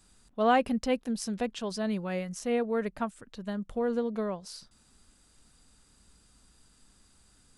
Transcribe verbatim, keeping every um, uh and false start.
Well, I can take them some victuals anyway, and say a word of comfort to them poor little girls."